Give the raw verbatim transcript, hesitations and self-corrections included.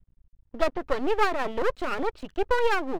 గత కొన్ని వారాల్లో చాలా చిక్కిపోయావు.